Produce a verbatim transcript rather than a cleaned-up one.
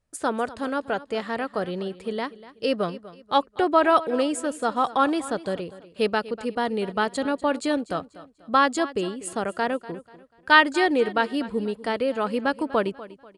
ସମର୍ଥନ ପ୍ରତ୍ୟାହାର କରିନେଇଥିଲା ଏବଂ ଅକ୍ଟୋବର ଉଣେଇଶ ଶହ ଅନେଶତରେ ହେବାକୁ ଥିବା ନିର୍ବାଚନ ପର୍ଯ୍ୟନ୍ତ ବାଜପେୟୀ ସରକାରକୁ କାର୍ଯ୍ୟନିର୍ବାହୀ ଭୂମିକାରେ ରହିବାକୁ ପଡ଼ିଥିଲା।